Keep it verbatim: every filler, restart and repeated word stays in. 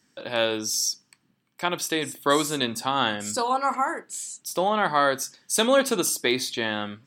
has kind of stayed frozen in time. Still in our hearts. Still in our hearts. Similar to the Space Jam